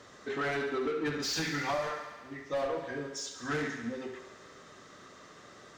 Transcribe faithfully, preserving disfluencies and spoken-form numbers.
They prayed at the Litany of the Sacred Heart, and he thought, okay, that's great, another